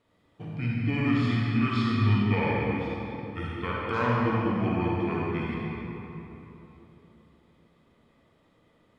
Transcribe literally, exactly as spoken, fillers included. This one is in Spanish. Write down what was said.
Pintores ingleses notables, destacando como retratistas.